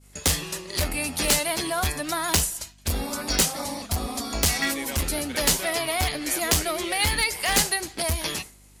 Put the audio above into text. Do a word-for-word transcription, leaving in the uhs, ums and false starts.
Lo que quieren los demás. Mucha interferencia no me dejan de entender.